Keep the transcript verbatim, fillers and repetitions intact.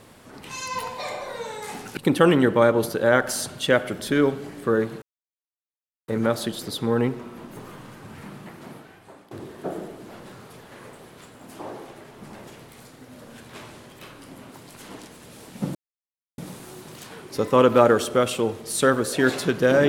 You can turn in your Bibles to Acts chapter two for a, a message this morning. So I thought about our special service here today